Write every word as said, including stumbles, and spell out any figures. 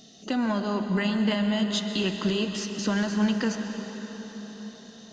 De este modo, Brain Damage y Eclipse son las únicas